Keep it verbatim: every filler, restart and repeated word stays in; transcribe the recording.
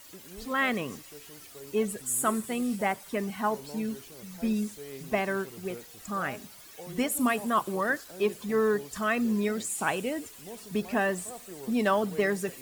planning is something that can help you be better with time. This might not work if you're time nearsighted because, you know, there's a